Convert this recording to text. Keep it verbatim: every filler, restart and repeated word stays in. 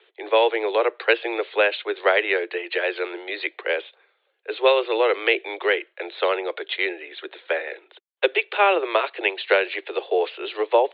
involving a lot of pressing the flesh with radio D Js and the music press, as well as a lot of meet and greet and signing opportunities with the fans. A big part of the marketing strategy for the horses revolved